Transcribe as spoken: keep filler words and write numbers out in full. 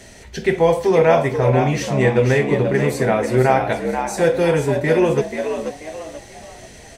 Čak je postalo radikalno mišljenje da mleko doprinosi razvoju raka. Sve to je rezultiralo da